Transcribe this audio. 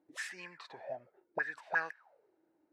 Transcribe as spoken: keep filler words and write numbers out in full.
It seemed to him that it felt